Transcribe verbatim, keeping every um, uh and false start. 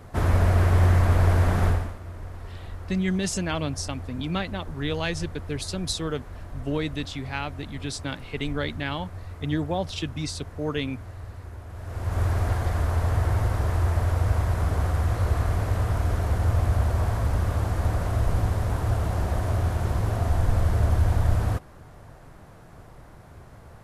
then you're missing out on something. You might not realize it, but there's some sort of void that you have that you're just not hitting right now. And your wealth should be supporting